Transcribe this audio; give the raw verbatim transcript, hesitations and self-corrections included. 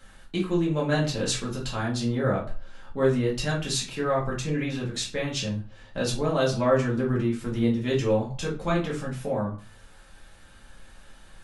Equally momentous were the times in Europe, where the attempt to secure opportunities of expansion, as well as larger liberty for the individual, took quite different form.